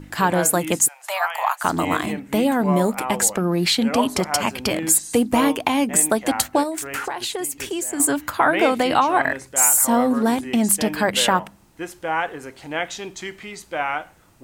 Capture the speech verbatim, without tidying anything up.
avocados like it's their guac on the line. They are milk expiration date detectives. They bag eggs like the twelve precious pieces of cargo they are. So let Instacart shop. This bat is a connection two-piece bat